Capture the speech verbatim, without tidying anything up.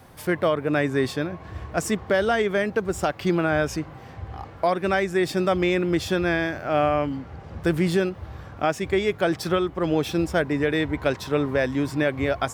Fit organisation. ਅਸੀਂ ਪਹਿਲਾ event Vaisakhi ਮਨਾਇਆ ਸੀ। ਆਰਗੇਨਾਈਜੇਸ਼ਨ ਦਾ ਮੇਨ ਮਿਸ਼ਨ ਹੈ ਅਤੇ ਵਿਜ਼ਨ ਅਸੀਂ ਕਹੀਏ ਕਲਚਰਲ ਪ੍ਰਮੋਸ਼ਨ, ਸਾਡੇ ਜਿਹੜੇ ਵੀ ਕਲਚਰਲ ਵੈਲਿਊਜ਼ ਨੇ ਅੱਗੇ